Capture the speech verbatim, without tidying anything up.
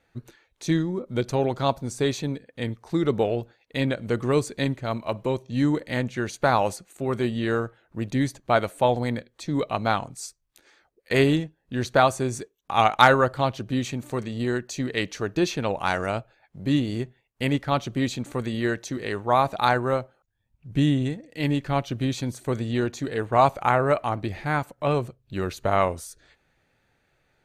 Two, the total compensation includable in the gross income of both you and your spouse for the year reduced by the following two amounts. A, your spouse's uh, I R A contribution for the year to a traditional I R A. B, any contribution for the year to a Roth I R A. B, any contributions for the year to a Roth I R A on behalf of your spouse.